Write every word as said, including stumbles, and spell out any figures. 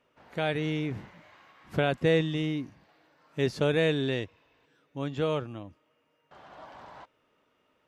Cari fratelli e sorelle, buongiorno.